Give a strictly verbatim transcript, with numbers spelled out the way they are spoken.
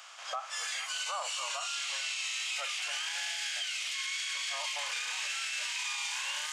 That's the seat as well, so that's the press.